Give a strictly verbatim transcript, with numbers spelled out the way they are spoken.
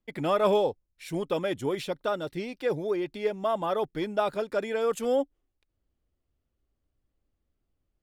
ન રહો. શું તમે જોઈ શકતા નથી કે હું એ ટી એમમાં મારો પિન દાખલ કરી રહ્યો છું?